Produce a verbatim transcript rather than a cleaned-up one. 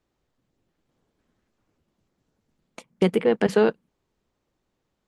Fíjate que me pasó